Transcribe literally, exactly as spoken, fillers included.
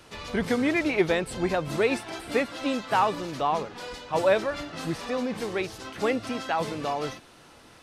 Through community events, we have raised fifteen thousand dollars. However, we still need to raise twenty thousand dollars